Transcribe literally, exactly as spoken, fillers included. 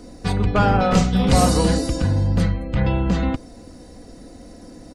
Goodbye tomorrow.